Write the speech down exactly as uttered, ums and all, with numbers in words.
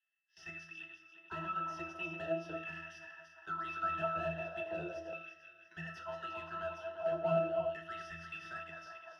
sixty. I know that sixty minutes have passed. The reason I know that is because minutes only increments by one every sixty seconds.